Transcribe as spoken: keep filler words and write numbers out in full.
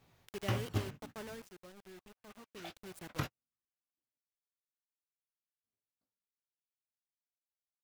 পীড়াই এইসকলৰ জীৱন দুৰ্বিষহ কৰি থৈ যাব।